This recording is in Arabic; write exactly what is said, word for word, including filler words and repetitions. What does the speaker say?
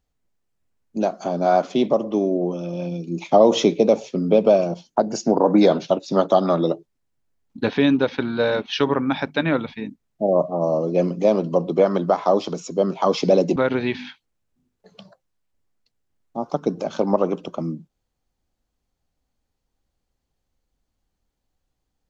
لا انا في برضو آه، الحواوشي كده في امبابة، في حد اسمه الربيع، مش عارف سمعت عنه ولا لا. ده فين ده؟ في ال... في شبرا الناحية التانية ولا فين؟ اه اه، جامد جامد برضو، بيعمل بقى حواوشي بس بيعمل حواوشي بلدي. بقى الرغيف. اعتقد اخر مرة جبته كان